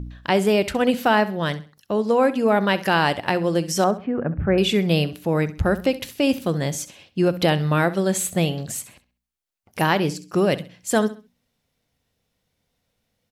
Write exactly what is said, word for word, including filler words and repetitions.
Isaiah twenty-five one. O Lord, you are my God. I will exalt you and praise your name, for in perfect faithfulness you have done marvelous things. God is good. Psalm